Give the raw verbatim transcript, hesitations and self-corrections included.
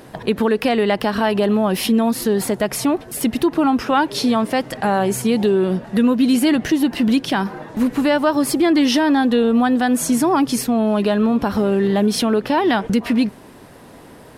et pour lequel la CARA également finance cette action. C'est plutôt Pôle emploi qui en fait a essayé de, de mobiliser le plus de public. Vous pouvez avoir aussi bien des jeunes hein, de moins de vingt-six ans hein, qui sont également par euh, la mission locale, des publics